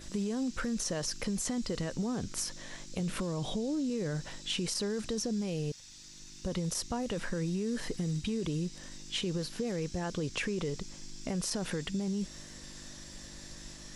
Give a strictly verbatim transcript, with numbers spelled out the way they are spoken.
The young princess consented at once, and for a whole year she served as a maid. But in spite of her youth and beauty, she was very badly treated and suffered many